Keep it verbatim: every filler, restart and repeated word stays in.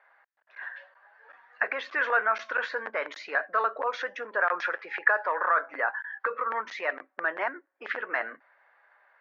Aquesta és la nostra sentència, de la qual s'adjuntarà un certificat al rotlle, que pronunciem, manem i firmem.